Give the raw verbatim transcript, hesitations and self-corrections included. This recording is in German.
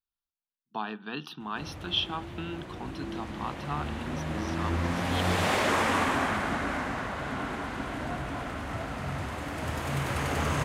Bei Weltmeisterschaften konnte Tapata insgesamt